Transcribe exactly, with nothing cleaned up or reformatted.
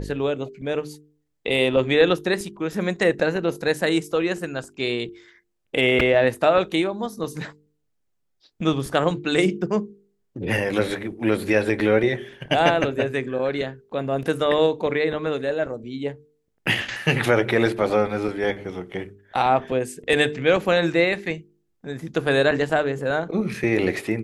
tercer lugar, los primeros. Eh, los miré los tres y curiosamente detrás de los tres hay historias en las que eh, al estado al que íbamos nos, nos buscaron pleito. Eh, los, los días de gloria. Ah, los días de gloria, cuando antes no corría y no me dolía la rodilla. ¿Para qué les pasaron esos viajes o qué? Ah, pues en el primero fue en el D F, en el Distrito Federal, ya sabes, ¿verdad? Uh, sí, el extinto.